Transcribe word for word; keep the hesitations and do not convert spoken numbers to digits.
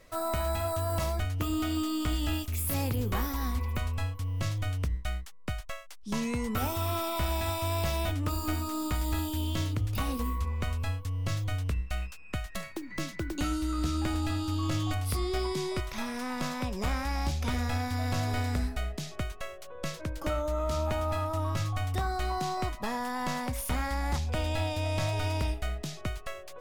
ピクセルワールド夢見てるいつからか言葉さえ